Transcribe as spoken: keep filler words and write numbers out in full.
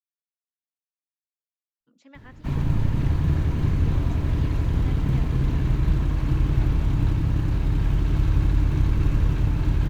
ใช่ไหมคะ ที่อยู่ เยอะใช่ไหม? ใกล้ ๆ กัน